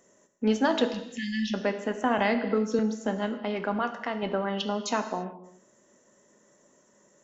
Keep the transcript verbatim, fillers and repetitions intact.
Nie znaczy to wcale, żeby Cezarek był złym synem, a jego matka niedołężną ciapą.